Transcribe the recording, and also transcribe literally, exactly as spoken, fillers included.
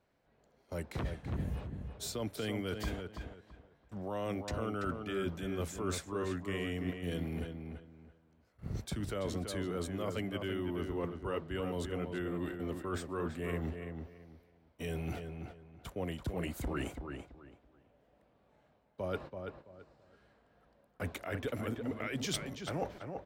Like, like something, something that, that Ron, Ron Turner, Turner did, did in the first, in the first road game in, in two thousand two has nothing to do with what Brett Bielema's going to do in the first road game in, in twenty twenty-three. But, but, I, I, I, I, I, I just, I just, I don't, I don't.